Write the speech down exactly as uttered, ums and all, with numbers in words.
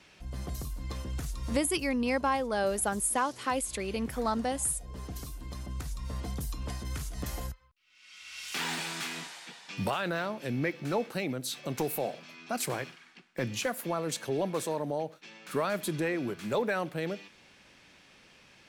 Visit your nearby Lowe's on South High Street in Columbus. Buy now and make no payments until fall. That's right. At Jeff Weiler's Columbus Auto Mall, drive today with no down payment